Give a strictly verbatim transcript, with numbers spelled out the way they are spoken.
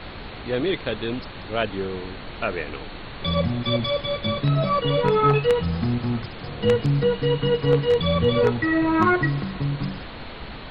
የአሜሪካ ድምፅ ራዲዮ ጣቢያ ነው።